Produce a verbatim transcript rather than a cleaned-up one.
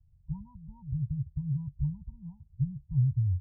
ᱯᱚᱱᱚᱛ ᱫᱚ ᱵᱨᱤᱴᱤᱥ ᱯᱟᱧᱡᱟᱵᱽ ᱯᱚᱱᱚᱛ ᱨᱮᱭᱟᱜ ᱦᱤᱸᱥ ᱛᱟᱦᱮᱸ ᱠᱟᱱᱟ।